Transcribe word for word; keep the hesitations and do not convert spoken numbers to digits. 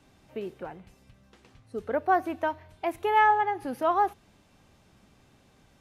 espiritual. Su propósito es que abran sus ojos